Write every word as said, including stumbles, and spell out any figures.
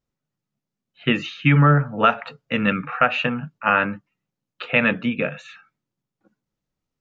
His humor left an impression on Candidias.